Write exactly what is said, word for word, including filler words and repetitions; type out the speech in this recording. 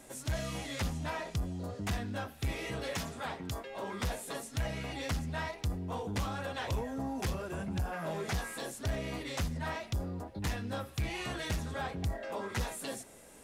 It's ladies' night, and the feeling's right. Oh yes, it's ladies' night. Oh what a night. Oh what a night. Oh yes, it's ladies' night, and the feeling's right. Oh yes, it's